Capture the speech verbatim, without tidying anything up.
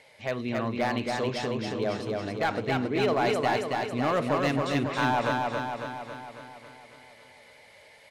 heavily on organic social media or something like that, but then realize that in order for them to have